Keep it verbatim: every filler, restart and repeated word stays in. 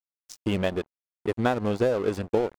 He amended, "If mademoiselle isn't bored."